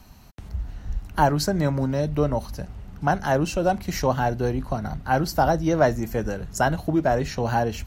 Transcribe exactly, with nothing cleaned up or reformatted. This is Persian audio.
عروس نمونه دو نقطه. من عروس شدم که شوهرداری کنم. عروس فقط یه وظیفه داره، زن خوبی برای شوهرش